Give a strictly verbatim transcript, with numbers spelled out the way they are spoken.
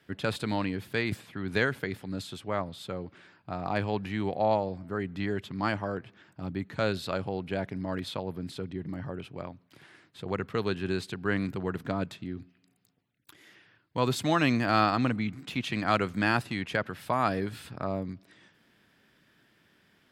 your testimony of faith through their faithfulness as well. So uh, I hold you all very dear to my heart uh, because I hold Jack and Marty Sullivan so dear to my heart as well. So what a privilege it is to bring the Word of God to you. Well, this morning uh, I'm going to be teaching out of Matthew chapter five. Um,